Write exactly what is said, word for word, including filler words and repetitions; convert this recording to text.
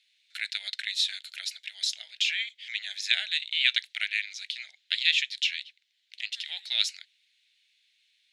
открытого открытия как раз на привоз Славы Джей. Меня взяли, и я так параллельно закинул. А я еще диджей. И они такие: о, классно.